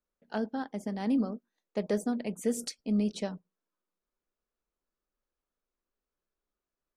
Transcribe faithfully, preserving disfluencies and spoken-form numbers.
Alba as an animal that does not exist in nature.